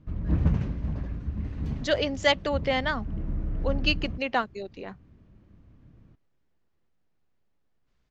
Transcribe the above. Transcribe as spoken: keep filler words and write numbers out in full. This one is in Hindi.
जो इंसेक्ट होते हैं ना, उनकी कितनी टांगे होती है?